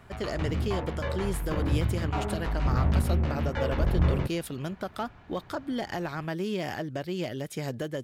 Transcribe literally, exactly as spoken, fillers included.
الأمريكية بتقليص دوريتها المشتركة مع قسد بعد الضربات التركية في المنطقة وقبل العملية البرية التي هددت